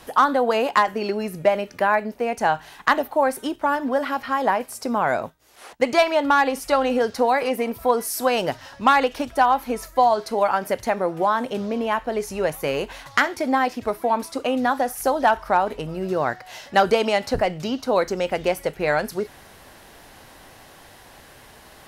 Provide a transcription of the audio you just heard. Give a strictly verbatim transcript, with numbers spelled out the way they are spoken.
underway at the Louise Bennett Garden Theatre, and of course E-Prime will have highlights tomorrow. The Damian Marley Stony Hill Tour is in full swing. Marley kicked off his fall tour on September first in Minneapolis, U S A, and tonight he performs to another sold-out crowd in New York. Now Damian took a detour to make a guest appearance with